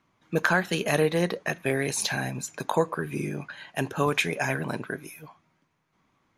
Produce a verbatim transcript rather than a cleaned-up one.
McCarthy edited, at various times, the "Cork Review" and "Poetry Ireland Review".